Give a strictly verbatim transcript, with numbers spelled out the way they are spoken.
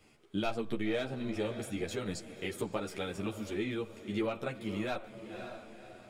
Las autoridades han iniciado investigaciones, esto para esclarecer lo sucedido y llevar tranquilidad